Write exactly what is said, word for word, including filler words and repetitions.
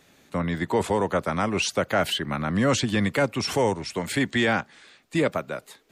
τον ειδικό φόρο κατανάλωσης στα καύσιμα, να μειώσει γενικά τους φόρους, τον ΦΠΑ. Τι απαντάτε?